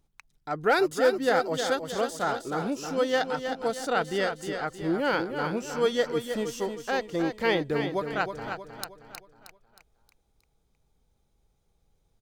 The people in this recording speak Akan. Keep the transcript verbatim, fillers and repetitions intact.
Abranteɛ bi a ɔhyɛ trɔsa na n'ahosuo yɛ akokɔ sradeɛ te akonnwa a n'ahosuo yɛ efi so ɛkenkan dawuwɔ krataa.